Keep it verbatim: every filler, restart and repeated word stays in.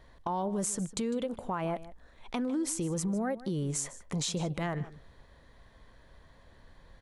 All was subdued and quiet, and Lucy was more at ease than she had been.